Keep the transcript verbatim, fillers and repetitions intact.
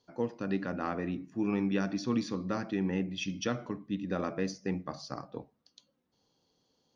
Alla raccolta dei cadaveri furono inviati solo i soldati o i medici già colpiti dalla peste in passato.